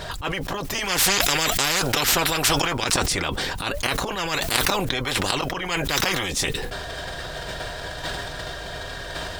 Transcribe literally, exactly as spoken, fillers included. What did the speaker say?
আমি প্রতি মাসে আমার আয়ের দশ শতাংশ করে বাঁচাচ্ছিলাম, আর এখন আমার অ্যাকাউন্টে বেশ ভালো পরিমাণ টাকাই রয়েছে।